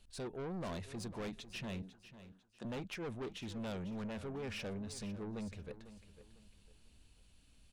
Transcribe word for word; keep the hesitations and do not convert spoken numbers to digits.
So all life is a great chain, the nature of which is known whenever we are shown a single link of it.